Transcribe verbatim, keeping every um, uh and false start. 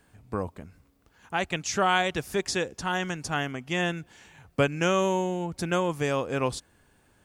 broken. I can try to fix it time and time again, but no, to no avail. It'll